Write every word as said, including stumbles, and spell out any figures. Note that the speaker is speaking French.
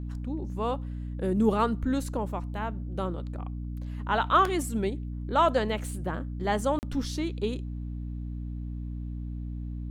partout va euh, nous rendre plus confortables dans notre corps. Alors, en résumé, lors d'un accident, la zone touchée est